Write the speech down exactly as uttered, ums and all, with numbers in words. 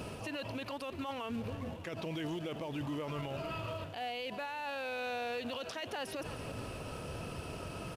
C'est notre mécontentement. Hein. Qu'attendez-vous de la part du gouvernement ? Eh ben, euh, une retraite à soixante...